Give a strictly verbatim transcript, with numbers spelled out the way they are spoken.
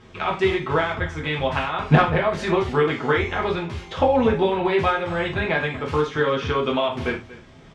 updated graphics the game will have. Now, they obviously look really great. I wasn't totally blown away by them or anything. I think the first trailer showed them off a bit